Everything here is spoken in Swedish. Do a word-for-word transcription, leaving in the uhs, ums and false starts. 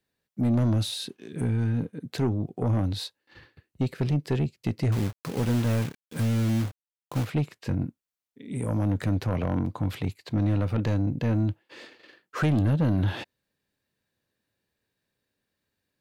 min mammas eh, tro och hans gick väl inte riktigt ihop. Och den där eh, konflikten, om man nu kan tala om konflikt, men i alla fall den, den skillnaden